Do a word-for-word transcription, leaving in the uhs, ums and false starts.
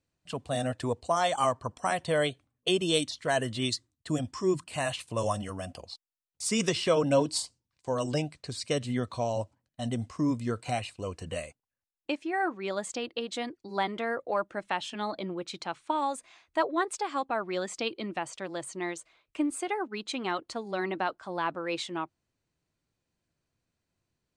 planner to apply our proprietary eighty-eight strategies to improve cash flow on your rentals. See the show notes for a link to schedule your call and improve your cash flow today. If you're a real estate agent, lender, or professional in Wichita Falls that wants to help our real estate investor listeners, consider reaching out to learn about collaboration opportunities.